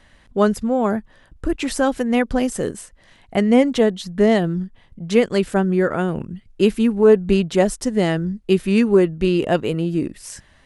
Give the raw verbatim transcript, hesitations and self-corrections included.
Once more, put yourself in their places, and then judge them gently from your own, if you would be just to them, if you would be of any use.